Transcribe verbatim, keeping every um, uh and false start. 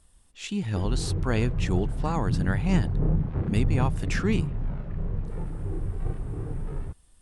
She held a spray of jeweled flowers in her hand, maybe off the tree.